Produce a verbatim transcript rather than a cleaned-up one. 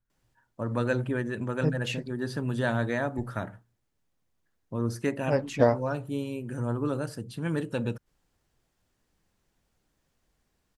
और बगल की वजह बगल में रखने अच्छा। की वजह से मुझे आ गया बुखार। और उसके कारण क्या अच्छा। हुआ कि घर वालों को लगा सच्ची में मेरी तबीयत।